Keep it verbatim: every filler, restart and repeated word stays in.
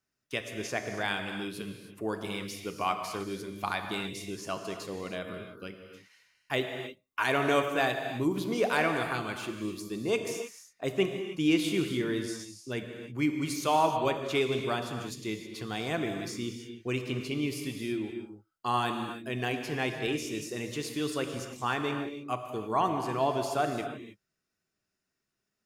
get to the second round and losing four games to the Bucks or losing five games to the Celtics or whatever. Like, I I don't know if that moves me. I don't know how much it moves the Knicks. I think the issue here is, like, we, we saw what Jalen Brunson just did to Miami. We see what he continues to do on a night-to-night basis, and it just feels like he's climbing up the rungs, and all of a sudden, it,